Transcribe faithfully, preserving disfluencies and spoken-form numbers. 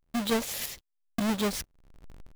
you just you just